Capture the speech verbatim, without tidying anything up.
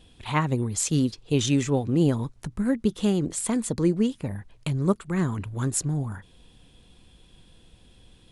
But having received his usual meal, the bird became sensibly weaker and looked round once more.